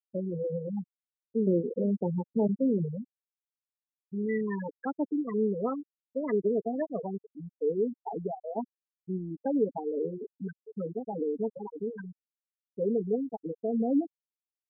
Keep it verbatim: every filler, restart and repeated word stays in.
Em hiểu rồi nha. Thì em còn học thêm cái gì nữa? À, có cái tiếng Anh nữa, tiếng Anh cũng là cái rất là quan trọng, kiểu, tại giờ á, ừm, có nhiều tài liệu mà thường các tài liệu nó sẽ bằng tiếng Anh, kiểu, mình muốn cập nhật cái mới nhất